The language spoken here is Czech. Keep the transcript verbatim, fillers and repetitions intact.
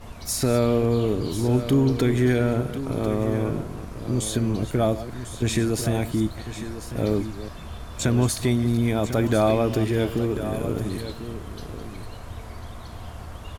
z Voltu, takže uh, musím akorát řešit zase nějaký uh, přemostění a tak dále, takže jako uh,